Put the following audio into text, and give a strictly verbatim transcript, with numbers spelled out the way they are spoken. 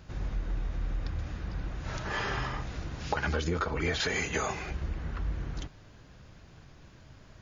Quan em vas dir el que volies fer, jo...